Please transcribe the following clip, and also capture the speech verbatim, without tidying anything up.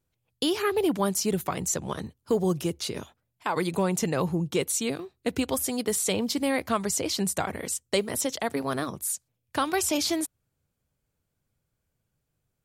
eHarmony wants you to find someone who will get you. How are you going to know who gets you? If people send you the same generic conversation starters, they message everyone else. Conversations